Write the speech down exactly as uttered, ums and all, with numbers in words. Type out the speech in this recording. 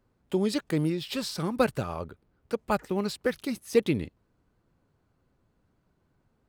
تہنٛزِ قمیضہ چھ سامبر داغ تہٕ پتلونس پیٹھ کینٛہہ ژیٚٹنہ۔